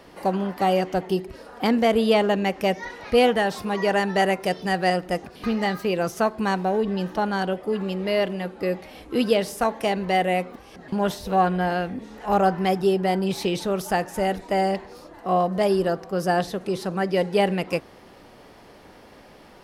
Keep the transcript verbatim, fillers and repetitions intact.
a munkáját, akik emberi jellemeket, példás magyar embereket neveltek mindenféle szakmában, úgy, mint tanárok, úgy, mint mérnökök, ügyes szakemberek. Most van Arad megyében is, és országszerte a beiratkozások és a magyar gyermekek